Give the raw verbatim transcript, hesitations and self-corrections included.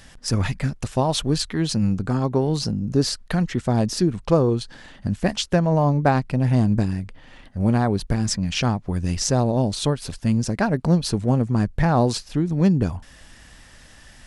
So I got the false whiskers and the goggles and this countrified suit of clothes and fetched them along back in a handbag. And when I was passing a shop where they sell all sorts of things, I got a glimpse of one of my pals through the window.